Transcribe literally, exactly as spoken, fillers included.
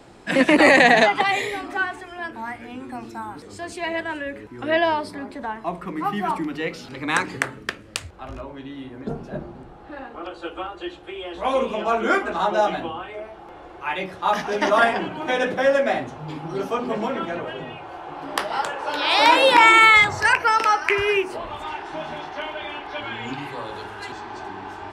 Der er ingen kommentar simpelthen. Nej, ingen kommentar. Så siger jeg held og lykke. Og held og også lykke til dig. Upcoming FIFA streamer Jax. Jeg kan mærke. I don't know, vi lige har mistet en tand. Bro, du kommer bare løbende med ham der, mand. Ej, det er kraftedeme løgn. Pelle Pelle, mand. Du kan få den på munden, kan du? Ja, ja, så kommer Pete.